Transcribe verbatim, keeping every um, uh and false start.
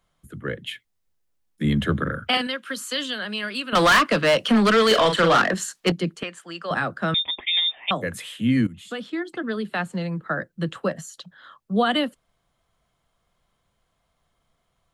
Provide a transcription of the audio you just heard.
the bridge, the interpreter. And their precision, I mean, or even a lack of it, can literally alter lives. It dictates legal outcomes. That's huge. But here's the really fascinating part, the twist. What if